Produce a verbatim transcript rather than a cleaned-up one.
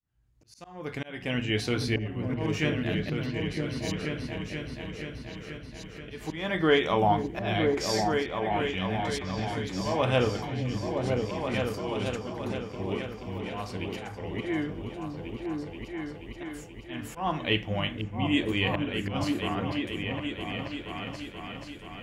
The sum of the kinetic energy associated with motion, if we integrate along x, integrate along x, well ahead of the well ahead of the well ahead of the well ahead of the well ahead of the velocity capital U, and from a point immediately ahead of a point immediately ahead